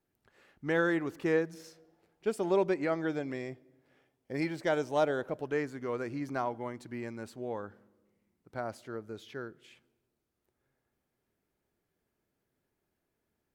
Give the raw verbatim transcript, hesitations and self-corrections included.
married with kids, just a little bit younger than me, and he just got his letter a couple days ago that he's now going to be in this war, the pastor of this church.